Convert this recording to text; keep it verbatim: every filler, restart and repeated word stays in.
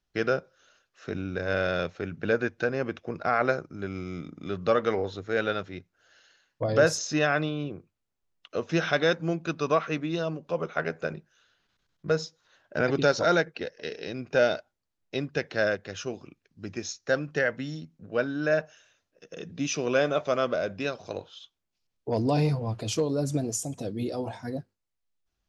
كده. في ال- في البلاد التانية بتكون أعلى لل- للدرجة الوظيفية اللي أنا فيها. كويس. بس يعني في حاجات ممكن تضحي بيها مقابل حاجات تانية. بس أنا كنت اكيد طبعا. هسألك، أنت أنت ك- كشغل بتستمتع بيه، ولا دي شغلانة فأنا بأديها وخلاص؟ والله هو كشغل لازم نستمتع بيه اول حاجه.